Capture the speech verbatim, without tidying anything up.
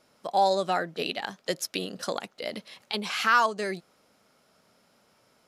all of our data that's being collected and how they're